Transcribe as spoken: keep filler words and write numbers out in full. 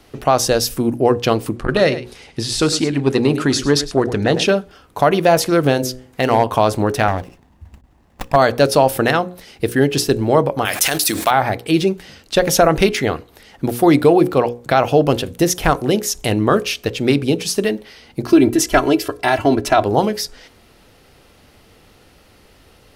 processed food or junk food per day is associated with an increased risk for dementia, cardiovascular events, and all-cause mortality. All right, that's all for now. If you're interested in more about my attempts to biohack aging, check us out on Patreon. And before you go, we've got a, got a whole bunch of discount links and merch that you may be interested in, including discount links for at-home metabolomics,